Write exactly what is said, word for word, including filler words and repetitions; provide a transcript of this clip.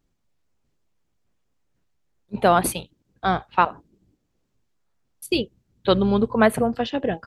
Então, assim, ah, fala. Sim, todo mundo começa como faixa branca.